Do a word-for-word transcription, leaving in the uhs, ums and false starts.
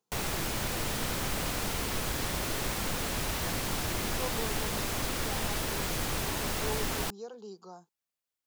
Премьер-лига